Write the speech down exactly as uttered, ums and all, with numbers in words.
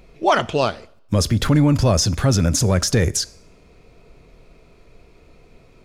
What a play. Must be twenty-one plus and present in select states.